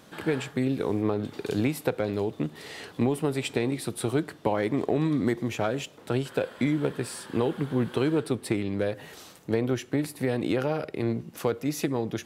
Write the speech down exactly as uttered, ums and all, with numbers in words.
spielt und man liest dabei Noten, muss man sich ständig so zurückbeugen, um mit dem Schalltrichter über das Notenpult drüber zu zählen, weil wenn du spielst wie ein Irrer im Fortissimo und du